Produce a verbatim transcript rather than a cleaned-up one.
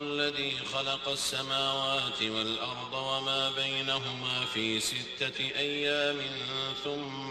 الذي خلق السماوات والأرض وما بينهما في ستة أيام ثم